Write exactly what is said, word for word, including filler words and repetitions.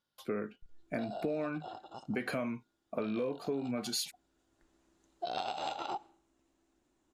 prospered, and born, become a local magistrate.